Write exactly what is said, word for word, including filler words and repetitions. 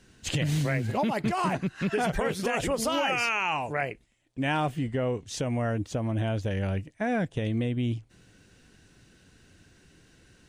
Yeah, right. Oh, my God. This person's like, actual size. Wow. Right. Now, if you go somewhere and someone has that, you're like, eh, okay, maybe